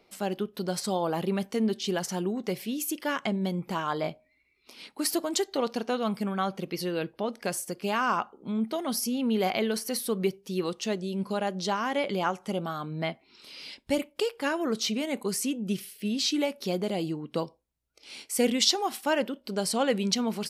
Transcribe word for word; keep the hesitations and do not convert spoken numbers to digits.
fare tutto da sola, rimettendoci la salute fisica e mentale. Questo concetto l'ho trattato anche in un altro episodio del podcast che ha un tono simile e lo stesso obiettivo, cioè di incoraggiare le altre mamme. Perché cavolo ci viene così difficile chiedere aiuto? Se riusciamo a fare tutto da sole vinciamo forse